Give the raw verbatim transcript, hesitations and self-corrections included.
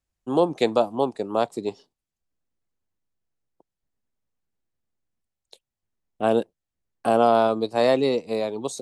ممكن بقى، ممكن معاك في دي. انا انا متهيالي يعني، بص